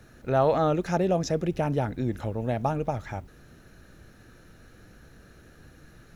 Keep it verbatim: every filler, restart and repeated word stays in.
แล้วลูกค้าได้ลองใช้บริการอย่างอื่นของโรงแรมบ้างหรือเปล่าครับ